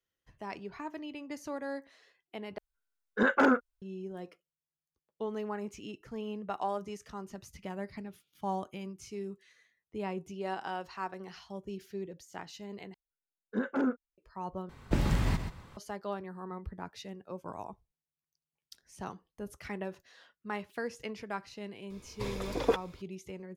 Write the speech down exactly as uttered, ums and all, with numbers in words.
that you have an eating disorder, and it doesn't be like only wanting to eat clean, but all of these concepts together kind of fall into the idea of having a healthy food obsession and problem cycle and your hormone production overall. So that's kind of my first introduction into how beauty standards